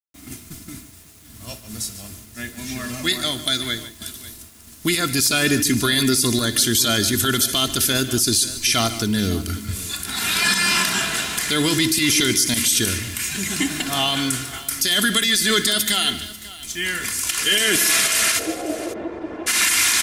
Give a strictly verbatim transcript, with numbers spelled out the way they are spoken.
Oh, I'm missing one. Right, one more. One we, more. Oh, by the way, we have decided to brand this little exercise. You've heard of Spot the Fed? This is Shot the Noob. There will be t-shirts next year. Um, to everybody who's new at DEF CON. Cheers. Cheers.